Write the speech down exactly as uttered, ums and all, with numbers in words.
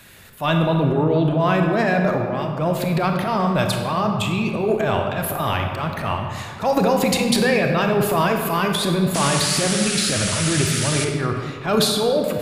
Find them on the World Wide Web at rob golfi dot com. That's Rob, G O L F I dot com. Call the Golfi team today at nine oh five, five seven five, seven seven zero zero if you want to get your house sold for